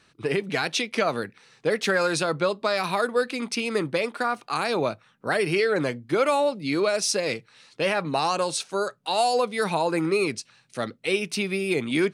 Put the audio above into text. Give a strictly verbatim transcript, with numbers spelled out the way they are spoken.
They've got you covered. Their trailers are built by a hardworking team in Bancroft, Iowa, right here in the good old U S A. They have models for all of your hauling needs, from A T V and U